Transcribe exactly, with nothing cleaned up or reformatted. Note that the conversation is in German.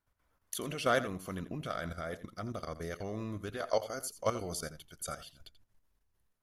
Zur Unterscheidung von den Untereinheiten anderer Währungen wird er auch als Eurocent bezeichnet.